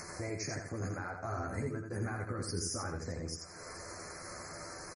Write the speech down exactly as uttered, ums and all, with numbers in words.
They check for the, uh, the hematocrosis side of things.